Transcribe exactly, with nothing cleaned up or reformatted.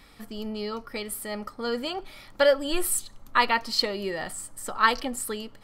The new Create a Sim clothing, but at least I got to show you this so I can sleep